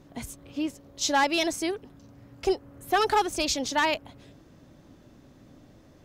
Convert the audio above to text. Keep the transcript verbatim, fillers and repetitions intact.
He's... Should I be in a suit? Can someone call the station? Should I...